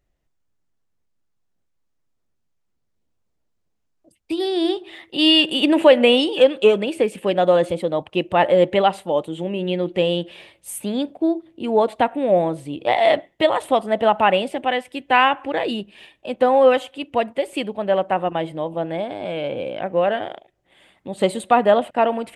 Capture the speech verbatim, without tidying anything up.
Sim, e, e não foi nem. Eu, eu nem sei se foi na adolescência ou não, porque pa- é, pelas fotos, um menino tem cinco e o outro tá com onze. É, pelas fotos, né? Pela aparência, parece que tá por aí. Então eu acho que pode ter sido quando ela tava mais nova, né? Agora, não sei se os pais dela ficaram muito